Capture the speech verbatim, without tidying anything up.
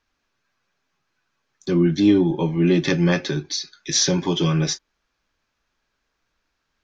The review of related methods is simple to understand.